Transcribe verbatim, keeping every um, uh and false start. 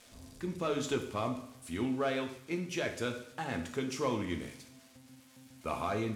composed of pump, fuel rail, injector and control unit. The high